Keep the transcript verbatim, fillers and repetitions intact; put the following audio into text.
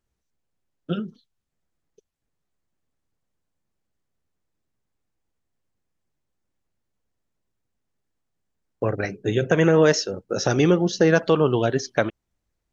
Mm. Correcto, yo también hago eso. O sea, a mí me gusta ir a todos los lugares caminando.